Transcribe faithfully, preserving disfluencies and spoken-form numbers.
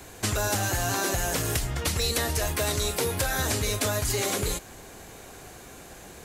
Mimi nataka nikukande kwa cheni.